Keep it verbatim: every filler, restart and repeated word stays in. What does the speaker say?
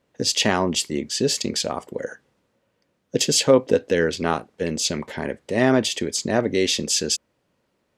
has challenged the existing software. Let's just hope that there has not been some kind of damage to its navigation system.